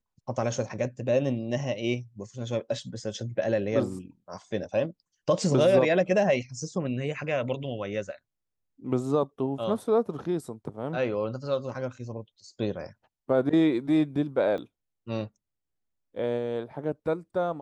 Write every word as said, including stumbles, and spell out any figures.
حط عليها شويه حاجات تبان انها ايه بروفيشنال شويه، ما تبقاش بسندوتشات بقاله اللي هي بز... المعفنه، فاهم؟ تاتش صغير بالظبط. يالا كده هيحسسهم ان هي حاجه برضو مميزه يعني. بالظبط، وفي اه. نفس الوقت رخيصة، انت فاهم. ايوه انت برضه حاجه رخيصه برضه تصبيره يعني. فدي دي دي البقال. امم. آه الحاجة التالتة